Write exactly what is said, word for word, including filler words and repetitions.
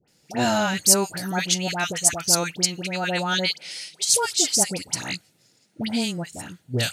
Uh, I'm so curmudgeon-y about this episode, didn't give me what I wanted. Just watch it a second time. I'm hanging with them. Yeah.